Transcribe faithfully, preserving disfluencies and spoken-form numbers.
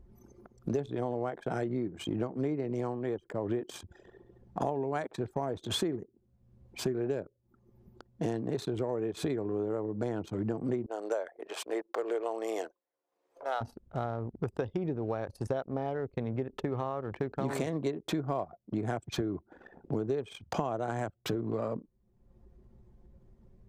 This is the only wax I use. You don't need any on this because it's all the wax is for is to seal it, seal it up. And this is already sealed with a rubber band, so you don't need none there. You just need to put a little on the end. Uh, uh, with the heat of the wax, does that matter? Can you get it too hot or too cold? You can get it too hot. You have to, with this pot, I have to uh,